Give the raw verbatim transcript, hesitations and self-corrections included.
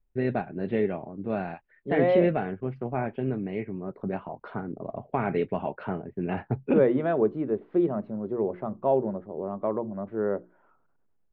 T V 版的这种，对，但是 T V 因为版说实话真的没什么特别好看的了，画的也不好看了，现在。对，因为我记得非常清楚，就是我上高中的时候，我上高中可能是